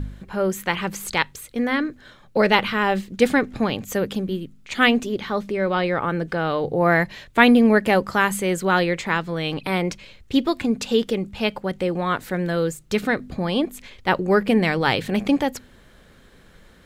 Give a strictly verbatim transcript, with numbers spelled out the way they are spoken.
posts that have steps in them or that have different points. So it can be trying to eat healthier while you're on the go or finding workout classes while you're traveling. And people can take and pick what they want from those different points that work in their life. And I think that's